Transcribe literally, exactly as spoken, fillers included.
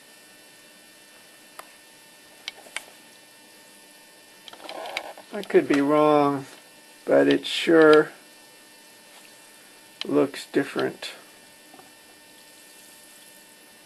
I could be wrong, but it sure looks different.